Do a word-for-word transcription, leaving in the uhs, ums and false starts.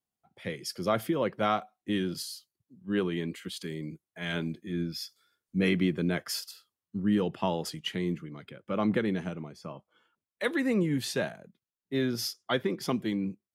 pace, because I feel like that is really interesting and is maybe the next real policy change we might get. But I'm getting ahead of myself. Everything you've said is, I think, something